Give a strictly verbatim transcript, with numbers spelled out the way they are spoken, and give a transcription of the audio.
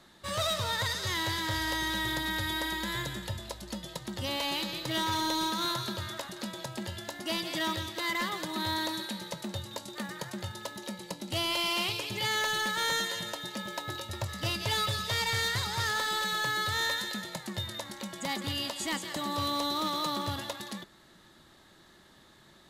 Catur